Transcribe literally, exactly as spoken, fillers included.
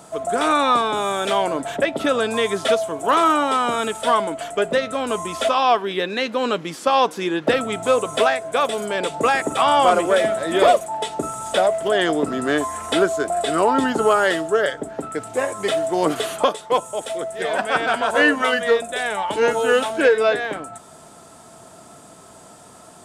A gun on them. They killing niggas just for running from them. But they gonna be sorry and they gonna be salty. The day we build a black government, a black army. By the way, hey, yo, stop playing with me, man. Listen, and the only reason why I ain't rap, cause that nigga going to fuck off with y'all. Yeah, man, I'ma hold really my man down. I'ma hold my man like, down.